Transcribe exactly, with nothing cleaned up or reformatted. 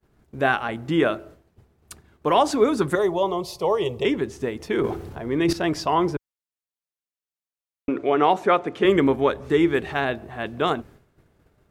that idea. But also, it was a very well-known story in David's day, too. I mean, they sang songs when all throughout the kingdom of what David had, had done.